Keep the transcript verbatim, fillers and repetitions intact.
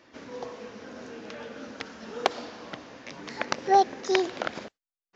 Ricky.